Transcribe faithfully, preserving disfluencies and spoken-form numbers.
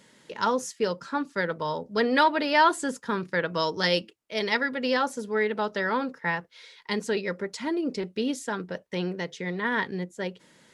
else feel comfortable when nobody else is comfortable, like, and everybody else is worried about their own crap. And so you're pretending to be something that you're not. And it's like,